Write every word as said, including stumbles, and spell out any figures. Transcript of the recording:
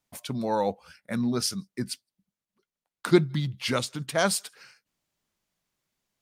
tomorrow. And listen, it's could be just a test.